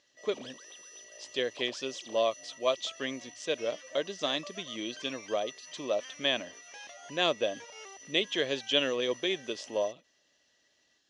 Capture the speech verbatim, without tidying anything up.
equipment, staircases, locks, watch springs, et cetera are designed to be used in a right-to-left manner. Now then, nature has generally obeyed this law